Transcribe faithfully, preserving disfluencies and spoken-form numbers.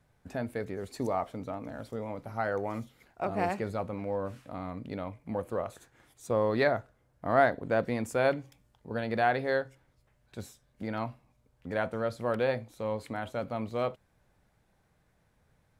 ten fifty, there's two options on there, so we went with the higher one, okay. um, which gives out the more, um, you know, more thrust. So yeah, all right, with that being said, we're gonna get out of here, just, you know, get out the rest of our day. So smash that thumbs up.